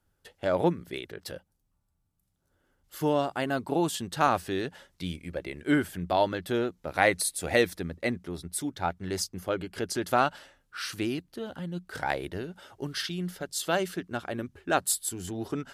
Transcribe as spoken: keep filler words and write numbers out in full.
herumwedelte. Vor einer großen Tafel, die über den Öfen baumelte, bereits zur Hälfte mit endlosen Zutatenlisten vollgekritzelt war, schwebte eine Kreide und schien verzweifelt nach einem Platz zu suchen,